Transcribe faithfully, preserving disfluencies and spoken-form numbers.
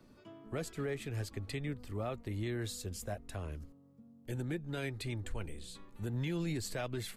Restoration has continued throughout the years since that time. In the mid nineteen twenties, the newly established